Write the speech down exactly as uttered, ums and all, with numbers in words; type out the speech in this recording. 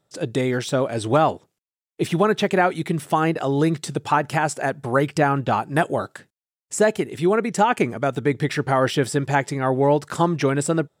a day or so as well. If you want to check it out, you can find a link to the podcast at breakdown dot network. Second, if you want to be talking about the big picture power shifts impacting our world, come join us on the